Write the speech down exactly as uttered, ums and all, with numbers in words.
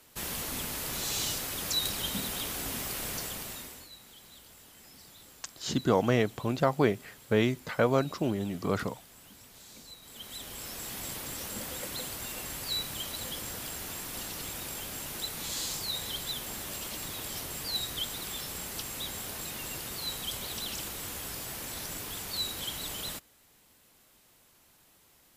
其表妹彭佳慧为台湾著名女歌手。